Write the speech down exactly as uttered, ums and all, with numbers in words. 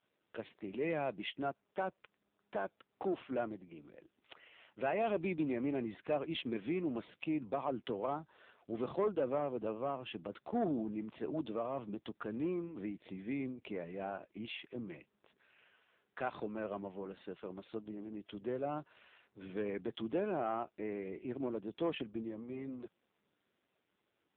קסטיליה בשנת תת תת קוף למד ג'. והיה רבי בנימין הנזכר איש מבין ומשכיל בעל תורה, ובכל דבר ודבר שבדקוהו נמצאו דבריו מתוקנים ויציבים, כי היה איש אמת. כך אומר המבוא לספר מסות בנימין מתודלה, ובתודלה, עיר מולדתו של בנימין